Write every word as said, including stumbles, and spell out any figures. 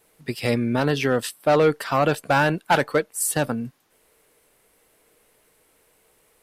became manager of fellow Cardiff band Adequate Seven.